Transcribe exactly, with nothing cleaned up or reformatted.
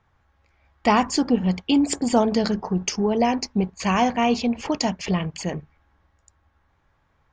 Dazu gehört insbesondere Kulturland mit zahlreichen Futterpflanzen.